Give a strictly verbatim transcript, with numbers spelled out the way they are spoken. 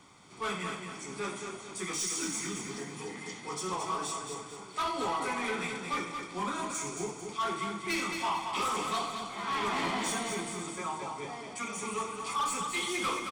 外面处在这个市局组的工作，我知道他的行动。当我在那个领会我们的主他已经变化而走了，这个名声这个字是非常宝贵，就是说说他是第一个